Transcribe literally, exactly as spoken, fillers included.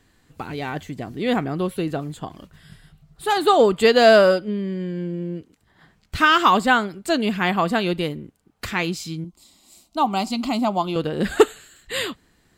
把他压下去这样子，因为他们俩都睡一张床了。虽然说我觉得嗯他好像这女孩好像有点开心，那我们来先看一下网友的